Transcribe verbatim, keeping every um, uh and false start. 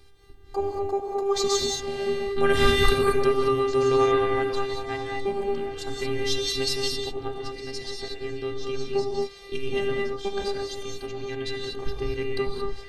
¿Cómo, cómo, cómo es eso? Bueno, yo creo que todos lo nos han tenido seis meses, un poco más de seis meses perdiendo tiempo y dinero, casi doscientos millones en el coste directo.